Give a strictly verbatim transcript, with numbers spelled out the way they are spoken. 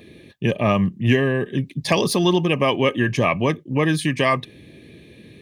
Yeah, um, your tell us a little bit about what your job what what is your job?